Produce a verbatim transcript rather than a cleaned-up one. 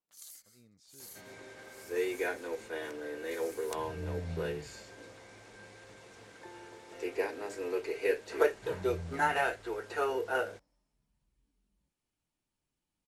They got no family and they don't belong no place. They got nothing to look ahead to. But the, the, not us, or told us.